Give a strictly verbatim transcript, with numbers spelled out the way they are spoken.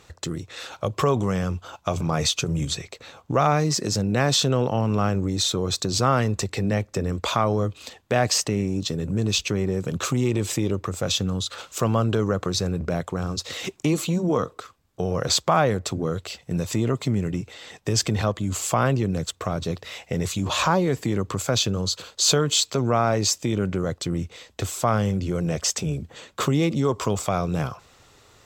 A program of Maestro Music. Rise is a national online resource designed to connect and empower backstage and administrative and creative theater professionals from underrepresented backgrounds. If you work or aspire to work in the theater community, this can help you find your next project. And if you hire theater professionals, search the Rise Theater Directory to find your next team. Create your profile now.